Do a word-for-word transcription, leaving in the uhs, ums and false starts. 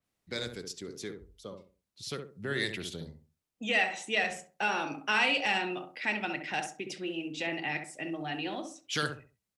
benefits to it too. So just very interesting. Yes, yes. Um, I am kind of on the cusp between Gen X and millennials. Sure.